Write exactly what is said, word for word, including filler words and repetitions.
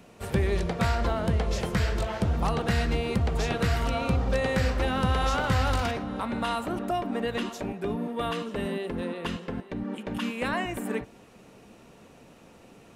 Mazel tov, mir wünschen du alle.